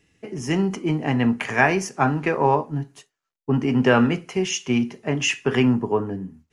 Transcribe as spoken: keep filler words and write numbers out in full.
Sind in einem Kreis angeordnet und in der Mitte steht ein Springbrunnen.